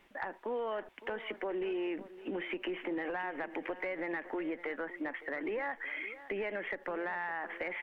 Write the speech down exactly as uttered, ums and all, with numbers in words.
Ακούω τόση πολύ μουσική στην Ελλάδα που ποτέ δεν ακούγεται εδώ στην Αυστραλία. Πηγαίνω σε πολλά festival